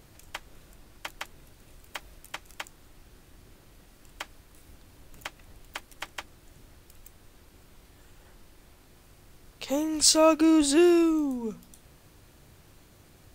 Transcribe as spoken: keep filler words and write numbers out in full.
King Sagu Zoo!